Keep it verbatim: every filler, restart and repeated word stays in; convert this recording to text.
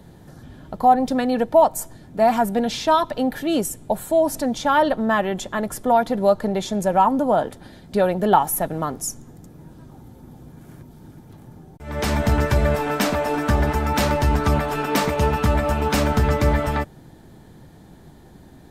According to many reports, there has been a sharp increase of forced and child marriage and exploited work conditions around the world during the last seven months.